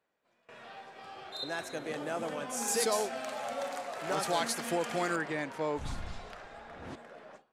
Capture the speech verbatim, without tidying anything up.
And that's going to be another one. Six, so let's watch the four-pointer again, folks.